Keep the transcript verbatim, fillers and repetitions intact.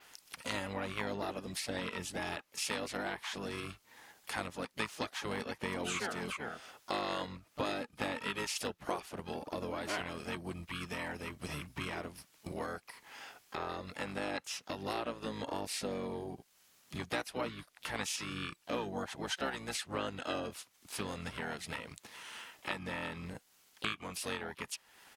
And what I hear a lot of them say is that sales are actually kind of like, they fluctuate like they always sure, do. Sure. Um, but that it is still profitable. Otherwise, right. you know, they wouldn't be there. They, they'd be out of work. Um, and that a lot of them also, you know, that's why you kind of see, oh, we're we're starting this run of fill in the hero's name. And then eight months later it gets